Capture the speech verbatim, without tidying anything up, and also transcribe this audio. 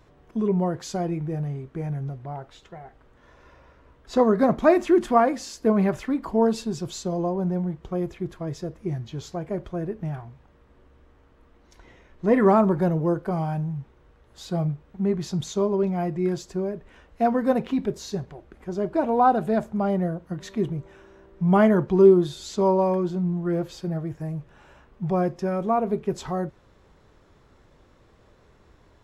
a little more exciting than a band-in-the-box track. So we're going to play it through twice, then we have three choruses of solo, and then we play it through twice at the end, just like I played it now. Later on, we're going to work on some maybe some soloing ideas to it, and we're going to keep it simple because I've got a lot of F minor, or excuse me, minor blues solos and riffs and everything, but uh, a lot of it gets hard.